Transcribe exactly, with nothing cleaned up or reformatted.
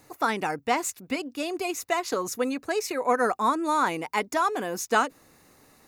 Find our best big game day specials when you place your order online at Domino's dot com.